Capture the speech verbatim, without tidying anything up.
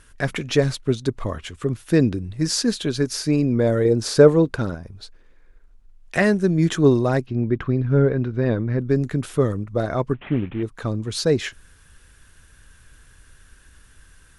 After Jasper's departure from Findon, his sisters had seen Marian several times, and the mutual liking between her and them had been confirmed by opportunity of conversation.